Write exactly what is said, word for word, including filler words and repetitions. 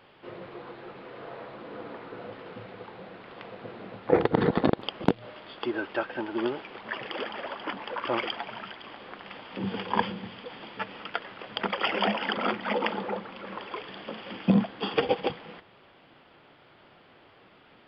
See those ducks under the willow? Huh?